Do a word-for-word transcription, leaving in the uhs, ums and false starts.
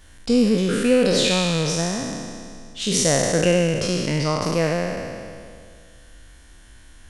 Do you feel as strong as that? She said, forgetting the tears altogether.